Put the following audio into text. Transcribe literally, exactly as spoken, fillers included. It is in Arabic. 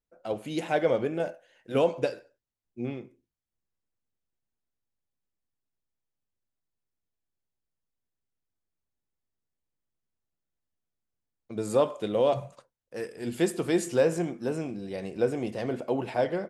او في حاجه ما بيننا اللي هو ده. مم. بالظبط اللي هو الفيس تو فيس لازم لازم يعني لازم يتعمل في اول حاجه